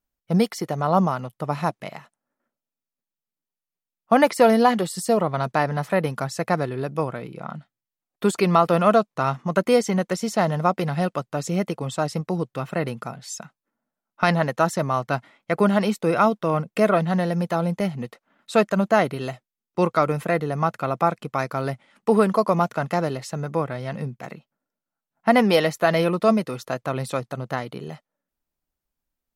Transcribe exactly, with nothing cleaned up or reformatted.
Ja miksi tämä lamaannuttava häpeä? Onneksi olin lähdössä seuraavana päivänä Fredin kanssa kävelylle Beaureillaan. Tuskin maltoin odottaa, mutta tiesin, että sisäinen vapina helpottaisi heti, kun saisin puhuttua Fredin kanssa. Hain hänet asemalta, ja kun hän istui autoon, kerroin hänelle, mitä olin tehnyt, soittanut äidille, purkauduin Fredille matkalla parkkipaikalle, puhuin koko matkan kävellessämme Beaureillan ympäri. Hänen mielestään ei ollut omituista, että olin soittanut äidille.